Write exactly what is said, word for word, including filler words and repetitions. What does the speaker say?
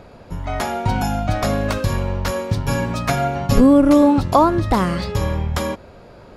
Burung onta.